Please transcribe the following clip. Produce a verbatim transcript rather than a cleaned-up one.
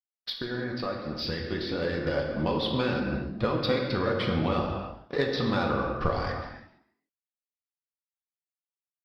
experience, I can safely say that most men don't take direction well. It's a matter of pride.